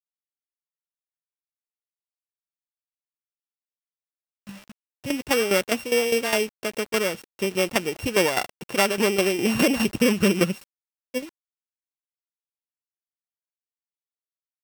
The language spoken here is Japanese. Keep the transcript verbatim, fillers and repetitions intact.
でも多分私が行ったところは全然多分規模は比べ物にならないと思います。